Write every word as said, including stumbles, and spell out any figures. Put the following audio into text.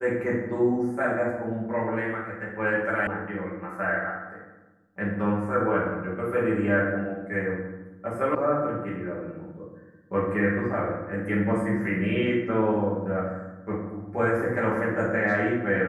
de que tú salgas con un problema que te puede traer mayor más adelante. Entonces, bueno, yo preferiría como que hacerlo con la tranquilidad del mundo, porque tú sabes, el tiempo es infinito, o sea, pu- pu- puede ser que la oferta esté ahí, pero